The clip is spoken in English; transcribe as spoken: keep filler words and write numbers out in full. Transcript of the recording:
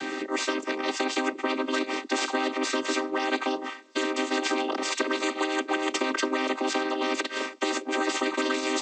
or something. I think he would probably describe himself as a radical individualist. I mean, when you, when you talk to radicals on the left, they very frequently use